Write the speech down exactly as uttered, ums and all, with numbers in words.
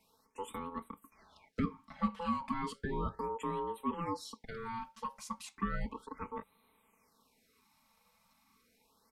to start with. But I hope you guys are enjoying these videos, and click subscribe if you haven't.